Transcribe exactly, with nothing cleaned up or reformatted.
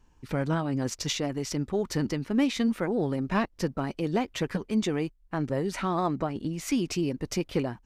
for allowing us to share this important information for all impacted by electrical injury and those harmed by E C T in particular.